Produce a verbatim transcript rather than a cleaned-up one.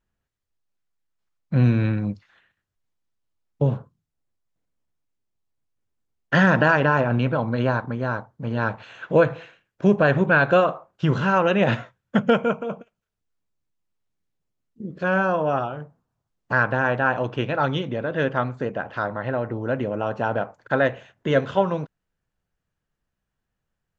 อืมโอ้อ่าได้ได้อันนี้ไม่เอาไม่ยากไม่ยากไม่ยากโอ้ยพูดไปพูดมาก็หิวข้าวแล้วเนี่ยหิวข้าวอ่ะอ่าได้ได้โอเคงั้นเอางี้เดี๋ยวถ้าเธอทำเสร็จอะถ่ายมาให้เราดูแล้วเดี๋ยวเราจะแบบอะไรเตรียมเข้านง